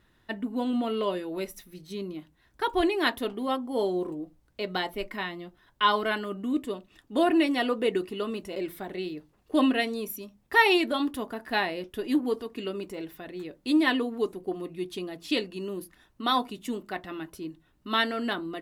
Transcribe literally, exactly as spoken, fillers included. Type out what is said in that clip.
maduong' moloyo West Virginia. Kapo ni ng'ato dwa goro e bathe kanyo, aorano duto borne nyalo bedo kilomita elfu ariyo. Kuom ranyisi, ka idho mtoka kae to iwuotho kilomita elfu ariyo, inyalo wuotho kuom odiochieng' achiel gi nus ma ok ichung' kata matin. Mano nam